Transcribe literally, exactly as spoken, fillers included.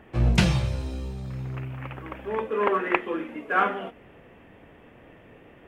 Nosotros le solicitamos